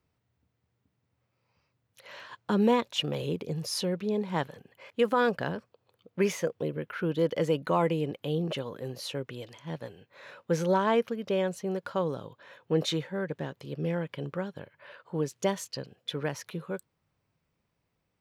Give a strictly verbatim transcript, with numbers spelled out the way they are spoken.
A match made in Serbian heaven. Jovanka, recently recruited as a guardian angel in Serbian heaven, was lithely dancing the kolo when she heard about the American brother who was destined to rescue her